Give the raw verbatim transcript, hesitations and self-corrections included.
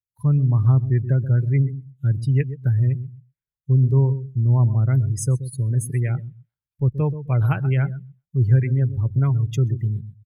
ᱠᱷᱚᱱ ᱢᱟᱦᱟ ᱵᱤᱨᱫᱟᱹᱜᱟᱲ ᱨᱤᱧ ᱟᱨᱡᱤᱭᱮᱫ ᱛᱟᱦᱮᱸ ᱩᱱᱫᱚ ᱱᱚᱣᱟ ᱢᱟᱨᱟᱝ ᱦᱤᱥᱟᱹᱵ ᱥᱟᱬᱮᱥ ᱨᱮᱭᱟᱜ ᱯᱚᱛᱚᱵ ᱯᱟᱲᱦᱟᱜ ᱨᱮᱭᱟᱜ ᱩᱭᱦᱟᱹᱨ ᱤᱧᱮ ᱵᱷᱟᱵᱽᱱᱟ ᱦᱚᱪᱚ ᱞᱤᱫᱤᱧᱟ ᱾